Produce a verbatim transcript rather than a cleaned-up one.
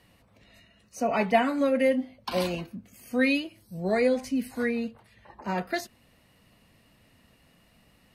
So I downloaded a free, royalty-free uh, Christmas